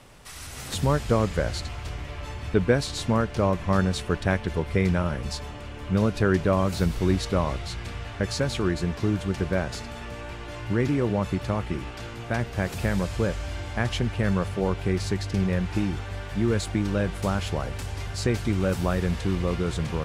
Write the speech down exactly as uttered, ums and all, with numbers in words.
Smart Dog Vest. The best smart dog harness for tactical canines, military dogs and police dogs. Accessories includes with the vest: radio walkie-talkie, backpack camera clip, action camera four K sixteen megapixel, U S B L E D flashlight, safety L E D light and two logos embroidered.